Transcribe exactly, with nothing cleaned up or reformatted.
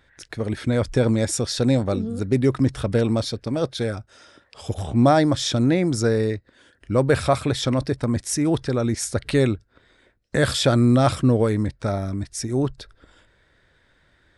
כבר לפני יותר מעשר שנים, אבל זה בדיוק מתחבר למה שאת אומרת, שהחוכמה עם השנים זה לא בהכרח לשנות את המציאות, אלא להסתכל איך שאנחנו רואים את המציאות.